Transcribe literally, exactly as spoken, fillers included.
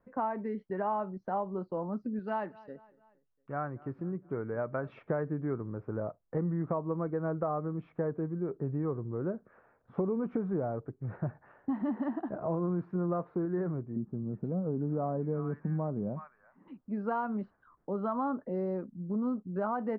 kardeşleri, abisi, ablası olması güzel bir şey. Yani kesinlikle öyle ya. Ben şikayet ediyorum mesela. En büyük ablama genelde abimi şikayet edebiliyor, ediyorum böyle. Sorunu çözüyor artık. Ya onun üstüne laf söyleyemediği için mesela öyle bir aile yapım var ya. Güzelmiş. O zaman e, bunu daha detaylı